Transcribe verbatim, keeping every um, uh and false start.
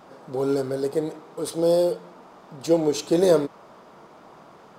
बोलने में, लेकिन उसमें जो मुश्किलें हम